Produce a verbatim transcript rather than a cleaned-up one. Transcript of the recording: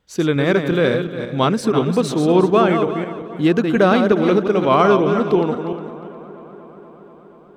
சில நேரத்துல மனசு ரொம்ப சோர்வா ஆயிடும். எதுக்குடா இந்த உலகத்துல வாழறோம்னு தோணும்.